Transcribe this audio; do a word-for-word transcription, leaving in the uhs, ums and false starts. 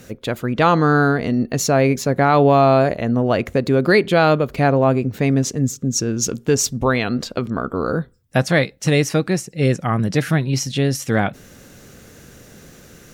like Jeffrey Dahmer and Issei Sagawa and the like that do a great job of cataloging famous instances of this brand of murderer. That's right. Today's focus is on the different usages throughout.